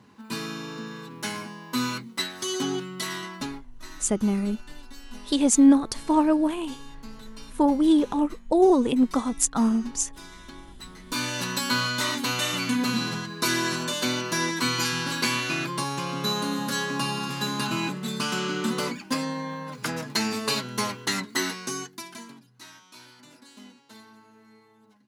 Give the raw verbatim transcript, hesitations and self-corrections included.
said Mary. "He is not far away, for we are all in God's arms."